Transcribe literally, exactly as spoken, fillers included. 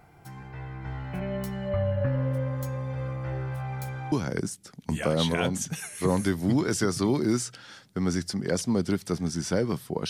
heißt und ja, bei einem Rendezvous es ja so ist, wenn man sich zum ersten Mal trifft, dass man sich selber vorstellt.